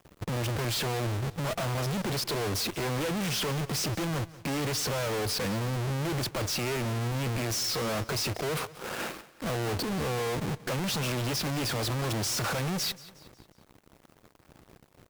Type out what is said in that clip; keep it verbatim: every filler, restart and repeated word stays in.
нужно прежде всего мозги перестроить. И я вижу, что они постепенно перестраиваются, не без потерь, не без а, косяков. Вот. Конечно же, если есть возможность сохранить